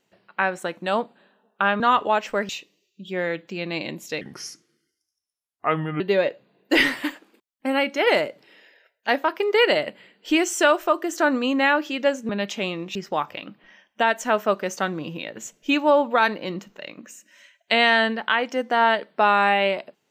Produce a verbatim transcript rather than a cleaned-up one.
I was like, nope, I'm not watch where your D N A instincts. I'm gonna do it. And I did it. I fucking did it. He is so focused on me now, he doesn't gonna change. He's walking. That's how focused on me he is. He will run into things. And I did that by